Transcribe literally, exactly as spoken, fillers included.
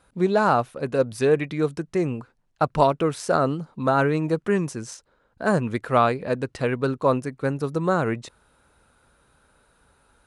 We laugh at the absurdity of the thing, a potter's son marrying a princess, and we cry at the terrible consequence of the marriage.